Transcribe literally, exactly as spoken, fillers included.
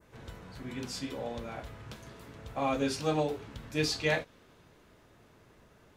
So we can see all of that. Uh, this little diskette